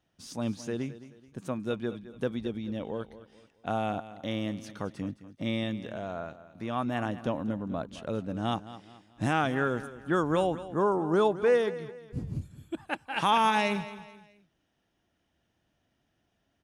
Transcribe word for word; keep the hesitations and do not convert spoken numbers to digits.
Slam City. That's on the W W E Network. Uh, and it's a cartoon. And uh, beyond that, I don't remember much other than, ah, now you're you're real you're real big. Hi.